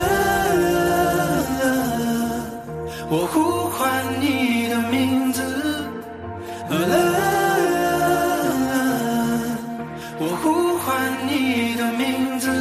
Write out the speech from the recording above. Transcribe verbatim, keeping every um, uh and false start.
我呼唤你的名字，我呼唤你的名字。